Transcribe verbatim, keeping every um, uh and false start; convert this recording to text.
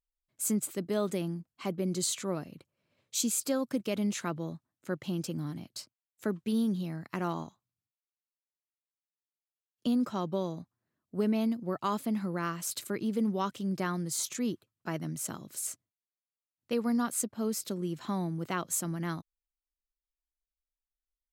Since the building had been destroyed, she still could get in trouble for painting on it, for being here at all. In Kabul, women were often harassed for even walking down the street by themselves. They were not supposed to leave home without someone else.